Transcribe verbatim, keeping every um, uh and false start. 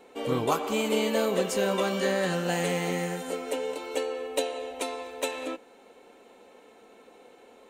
We're walking in a winter wonderland.